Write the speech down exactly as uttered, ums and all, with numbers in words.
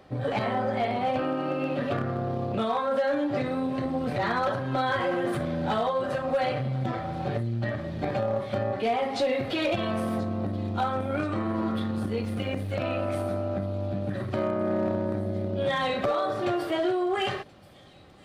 L A, more than two thousand miles out away. Get your kicks on Route sixty-six. Now you both lose the